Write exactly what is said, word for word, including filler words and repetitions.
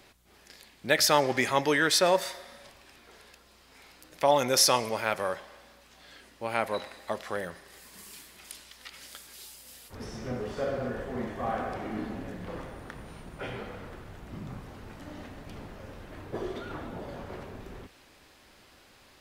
Next song will be Humble Yourself. Following this song, we'll have our, we'll have our, our prayer. This is number seven forty-five.